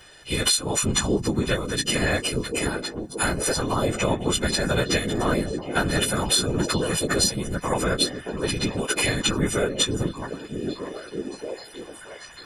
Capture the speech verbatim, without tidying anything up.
He had so often told the widow that care killed a cat, and that a live dog was better than a dead lion, and had found so little efficacy in the proverbs that he did not care to revert to them.